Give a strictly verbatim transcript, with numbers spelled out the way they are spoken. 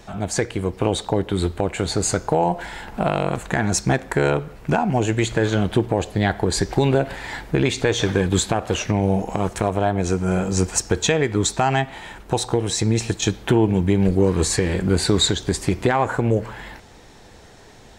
На всеки въпрос, който започва с ако, в крайна сметка, да, може би ще да натрупа още някоя секунда, дали щеше да е достатъчно това време, за да, за да спечели, да остане, по-скоро си мисля, че трудно би могло да се, да се осъществи. Трябваха му